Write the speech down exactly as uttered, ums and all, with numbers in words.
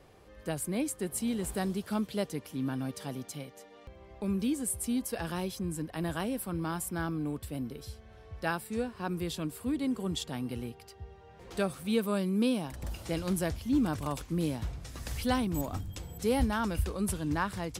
Das nächste Ziel ist dann die komplette Klimaneutralität. Um dieses Ziel zu erreichen, sind eine Reihe von Maßnahmen notwendig. Dafür haben wir schon früh den Grundstein gelegt. Doch wir wollen mehr, denn unser Klima braucht mehr. Climore, der Name für unseren nachhaltigen